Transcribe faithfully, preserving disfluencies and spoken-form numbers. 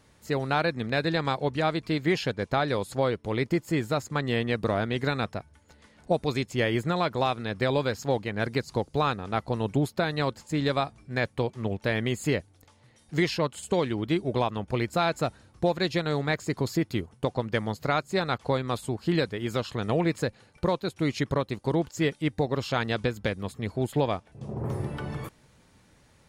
će u narednim nedeljama objaviti više detalja o svojoj politici za smanjenje broja migranata. Opozicija je iznala glavne delove svog energetskog plana nakon odustajanja od ciljeva neto nulte emisije. Više od sto ljudi, uglavnom policajaca, povređeno je u Mexico Cityu tokom demonstracija na kojima su hiljade izašle na ulice protestujući protiv korupcije i pogoršanja bezbednosnih uslova.